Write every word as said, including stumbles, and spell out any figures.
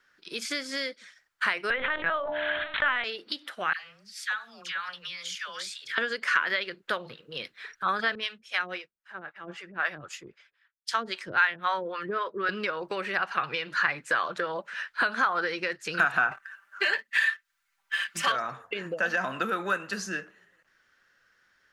一次是海龟，它就在一团珊瑚礁里面休息，它就是卡在一个洞里面，然后在那边飘，也飘来飘去，飘来飘去，超级可爱。然后我们就轮流过去它旁边拍照，就很好的一个景点。超幸运的。大家好像都会问，就是